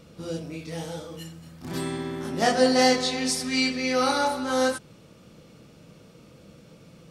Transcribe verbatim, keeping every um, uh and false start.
put me down. I never let you sweep me off my feet.